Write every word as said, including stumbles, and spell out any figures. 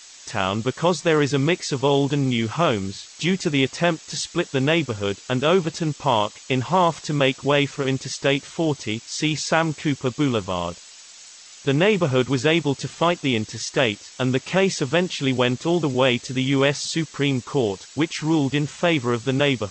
town because there is a mix of old and new homes, due to the attempt to split the neighborhood, and Overton Park, in half to make way for Interstate forty, see Sam Cooper Boulevard. The neighborhood was able to fight the interstate, and the case eventually went all the way to the U S Supreme Court, which ruled in favor of the neighborhood.